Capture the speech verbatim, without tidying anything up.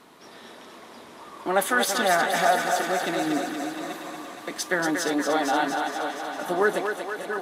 When I first uh, had this awakening experiencing going on, the word that